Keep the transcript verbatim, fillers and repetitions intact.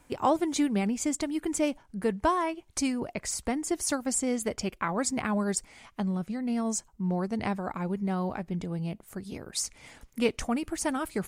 The Olive and June Mani system, you can say goodbye to expensive services that take hours and hours and love your nails more than ever. I would know. I've been doing it for years. Get twenty percent off your